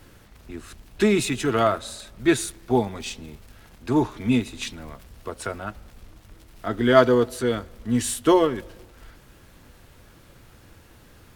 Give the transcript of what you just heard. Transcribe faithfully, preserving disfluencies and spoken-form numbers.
И в тысячу раз беспомощней двухмесячного пацана. Оглядываться не стоит.